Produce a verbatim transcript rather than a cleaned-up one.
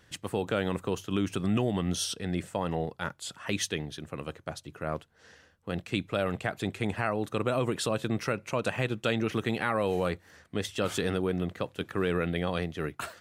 before going on, of course, to lose to the Normans in the final at Hastings in front of a capacity crowd, when key player and captain King Harold got a bit overexcited and tried to head a dangerous-looking arrow away, misjudged it in the wind and copped a career-ending eye injury.